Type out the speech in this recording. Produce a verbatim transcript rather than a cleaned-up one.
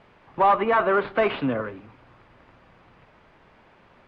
while the other is stationary.